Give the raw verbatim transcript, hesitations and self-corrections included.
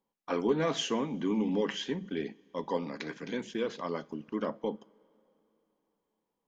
Algunas son de un humor simple o con referencias a la cultura pop.